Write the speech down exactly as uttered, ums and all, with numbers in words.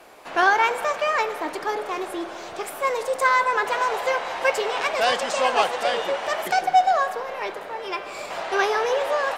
Rhode Island, South Carolina, South Dakota, Tennessee, Texas, Tennessee, Utah, Vermont, Missouri, Virginia, and Thank you so much. Thank you. Wisconsin, the last one, or the forty-nine. The Wyoming is the last.